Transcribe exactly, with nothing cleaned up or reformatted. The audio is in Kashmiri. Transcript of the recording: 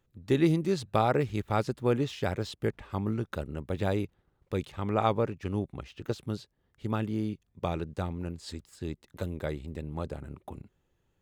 دِلہِ ہٕنٛدِس بھارٕ حِفاظت وٲلِس شہرس پیٚٹھ حملہٕ کرنہٕ بجایہ پٔکۍ حملہٕ آور جنوب مشرقس منٛز ہمالیٲئی بالہٕ دامنن سۭتۍ سۭتۍ گنگایہ ہٕنٛدٮ۪ن مٲدانن کُن۔